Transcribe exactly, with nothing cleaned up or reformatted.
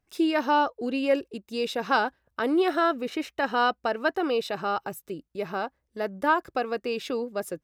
मुख्यः उरियल् इत्येषः अन्यः विशिष्टः पर्वतमेषः अस्ति यः लद्दाख् पर्वतेषु वसति।